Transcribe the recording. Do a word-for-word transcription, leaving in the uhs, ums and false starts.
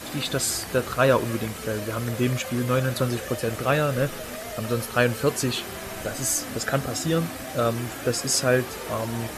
nicht, dass der Dreier unbedingt fällt. Wir haben in dem Spiel neunundzwanzig Prozent Dreier, ne? Haben sonst dreiundvierzig. Das ist, das kann passieren. Ähm, das ist halt, ähm,